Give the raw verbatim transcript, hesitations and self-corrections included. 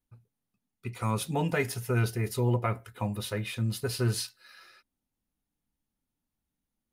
because Monday to Thursday, it's all about the conversations. This is